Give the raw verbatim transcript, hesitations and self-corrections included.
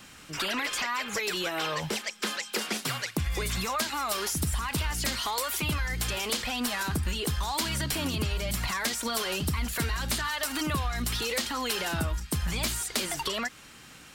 Gamertag Radio. With your hosts, podcaster Hall of Famer Danny Pena, the always opinionated Paris Lilly, and from outside of the norm, Peter Toledo. This is Gamer...